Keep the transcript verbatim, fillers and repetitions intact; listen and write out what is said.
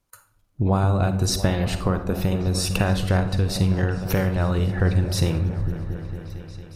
While at the Spanish court, the famous castrato singer Farinelli heard him sing.